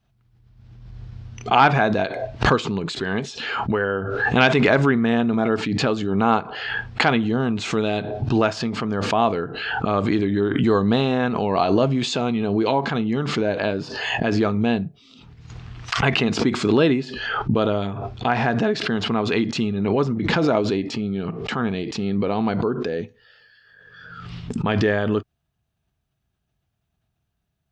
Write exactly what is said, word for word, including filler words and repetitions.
I've had that personal experience where, and I think every man, no matter if he tells you or not, kind of yearns for that blessing from their father of either you're, you're a man or I love you, son. You know, we all kind of yearn for that as, as young men. I can't speak for the ladies, but uh, I had that experience when I was eighteen, and it wasn't because I was eighteen, you know, turning eighteen, but on my birthday, my dad looked